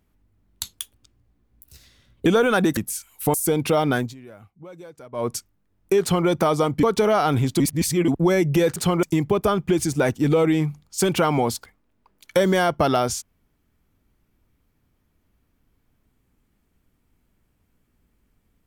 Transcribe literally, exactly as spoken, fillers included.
Ilorin na dey for central Nigeria, wey get about eight hundred thousand people. Cultural and historic district wey get one hundred important places like Ilorin, Central Mosque, Emir Palace,